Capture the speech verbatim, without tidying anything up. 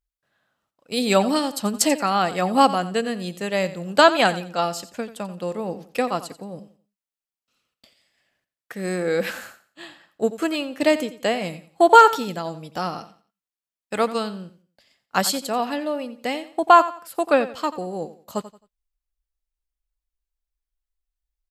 이 영화 전체가 영화 만드는 이들의 농담이 아닌가 싶을 정도로 웃겨 가지고 그 오프닝 크레딧 때 호박이 나옵니다. 여러분 아시죠? 할로윈 때 호박 속을 파고 겉